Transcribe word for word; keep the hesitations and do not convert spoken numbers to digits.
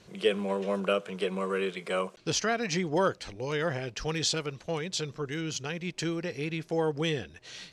getting more warmed up and getting more ready to go. The strategy worked. Loyer had twenty-seven points in Purdue's ninety-two to eighty-four win.